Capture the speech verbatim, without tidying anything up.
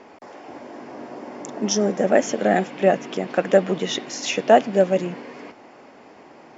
джой давай сыграем в прятки когда будешь считать говори